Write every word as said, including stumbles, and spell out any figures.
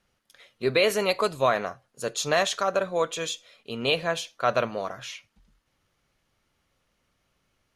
Ljubezen je kot vojna, začneš, kadar hočeš, in nehaš, kadar moraš.